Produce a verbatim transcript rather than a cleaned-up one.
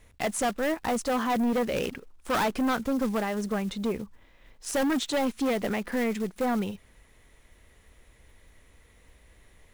At supper I still had need of aid, for I could not think of what I was going to do. So much did I fear that my courage would fail me,